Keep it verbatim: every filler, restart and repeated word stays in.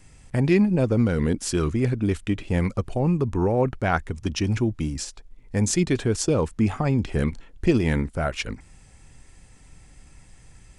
And in another moment Sylvia had lifted him upon the broad back of the gentle beast, and seated herself behind him, pillion fashion.